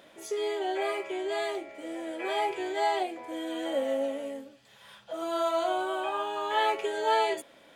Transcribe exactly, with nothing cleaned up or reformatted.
See you like it like that, like it like that. Oh, I can like